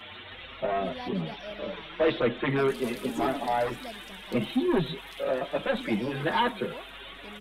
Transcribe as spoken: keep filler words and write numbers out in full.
uh, you know, a Christ-like figure in, in my eyes. And he was uh, a thespian. He was an actor.